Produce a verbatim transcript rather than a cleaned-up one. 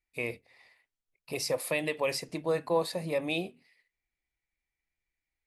que, que se ofende por ese tipo de cosas y a mí